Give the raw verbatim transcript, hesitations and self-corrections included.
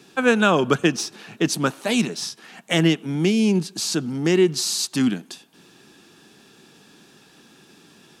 I don't know, but it's it's mathetes, and it means submitted student.